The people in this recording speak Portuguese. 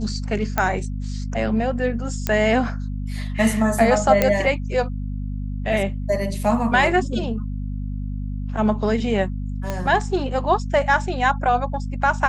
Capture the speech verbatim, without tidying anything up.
curso que ele faz. Aí eu, meu Deus do céu. Mas, mas essa Aí eu só eu matéria, queria que eu, essa é, matéria de mas farmacologia? assim, farmacologia. Ah, Mas assim, eu gostei. Assim, a prova eu consegui passar